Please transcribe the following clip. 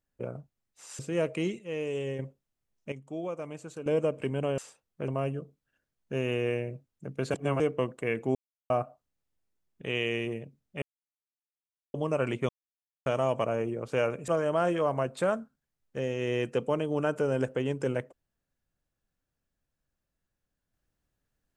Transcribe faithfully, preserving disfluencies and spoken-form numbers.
Ya. Sí, aquí eh, en Cuba también se celebra el primero de de mayo, eh, especialmente porque Cuba eh, es como una religión sagrada para ellos. O sea, el primero de mayo a marchar, eh, te ponen un arte del expediente en la escuela.